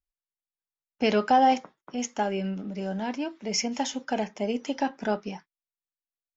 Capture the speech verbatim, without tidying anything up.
Pero cada estadio embrionario presenta sus características propias.